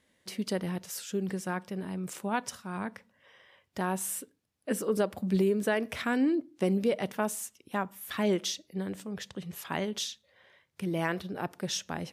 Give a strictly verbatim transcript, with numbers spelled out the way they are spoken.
Hüter, der hat es so schön gesagt in einem Vortrag, dass es unser Problem sein kann, wenn wir etwas ja falsch, in Anführungsstrichen falsch gelernt und abgespeichert